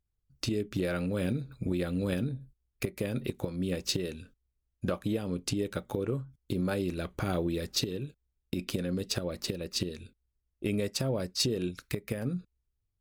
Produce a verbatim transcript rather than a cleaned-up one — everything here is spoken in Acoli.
tye pyerangwen wiye angwen keken i kom mia acel, dok yamo tye ka kodo i mail apar wiye acel i kine me cawa acel acel. I nge cawa acel keken